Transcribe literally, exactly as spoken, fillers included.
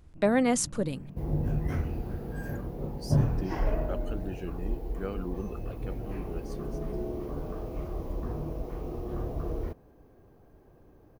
Baroness Pudding. C'était après le déjeuner, vers Londres, à quatre heures de la sieste.